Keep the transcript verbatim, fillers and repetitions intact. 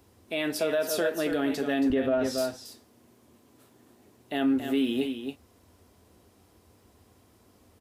And so that's certainly going to then give us M V